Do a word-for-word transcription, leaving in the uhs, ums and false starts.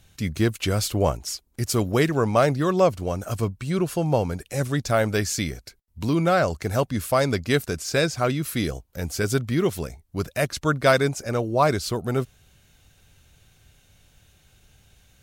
You give just once. It's a way to remind your loved one of a beautiful moment every time they see it. Blue Nile can help you find the gift that says how you feel and says it beautifully, with expert guidance and a wide assortment of